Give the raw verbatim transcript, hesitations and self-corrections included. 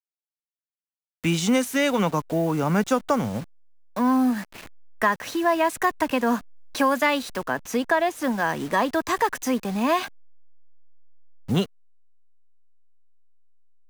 ビジネス英語の学校を辞めちゃったの？うん。学費は安かったけど、教材費とか追加レッスンが意外と高くついてね。に